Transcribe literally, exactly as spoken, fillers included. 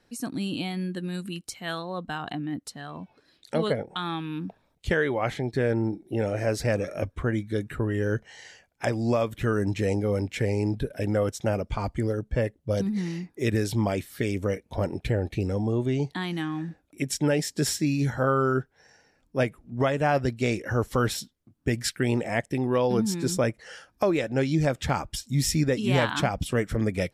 recently in the movie Till about Emmett Till. Okay. Was, um, Kerry Washington, you know, has had a, a pretty good career. I loved her in Django Unchained. I know it's not a popular pick, but mm-hmm. it is my favorite Quentin Tarantino movie. I know. It's nice to see her, like, right out of the gate, her first big screen acting role. Mm-hmm. It's just like, oh, yeah, no, you have chops. You see that you yeah. have chops right from the get.